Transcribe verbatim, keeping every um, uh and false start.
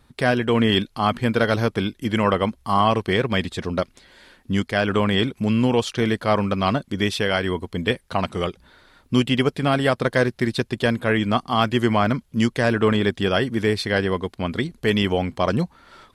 കാലിഡോണിയയിൽ ആഭ്യന്തര കലഹത്തിൽ ഇതിനോടകം ആറ് പേർ മരിച്ചിട്ടുണ്ട്. ന്യൂ കാലിഡോണിയയിൽ മുന്നൂറ് ഓസ്ട്രേലിയക്കാർ ഉണ്ടെന്നാണ് വിദേശകാര്യവകുപ്പിന്റെ കണക്കുകൾ. നൂറ്റി ഇരുപത്തിനാല് യാത്രക്കാരെ തിരിച്ചെത്തിക്കാൻ കഴിയുന്ന ആദ്യ വിമാനം ന്യൂ കാലിഡോണിയയിലെത്തിയതായി വിദേശകാര്യവകുപ്പ് മന്ത്രി പെനി വോങ് പറഞ്ഞു.